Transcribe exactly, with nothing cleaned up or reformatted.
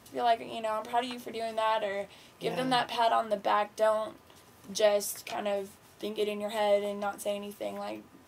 to be like, you know, I'm proud of you for doing that, or give yeah. them that pat on the back. Don't just kind of think it in your head and not say anything. Like,